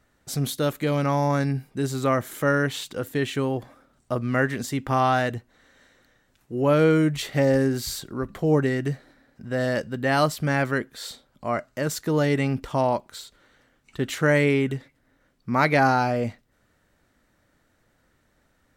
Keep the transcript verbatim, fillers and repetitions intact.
some stuff going on. This is our first official emergency pod. Woj has reported that the Dallas Mavericks are escalating talks to trade my guy,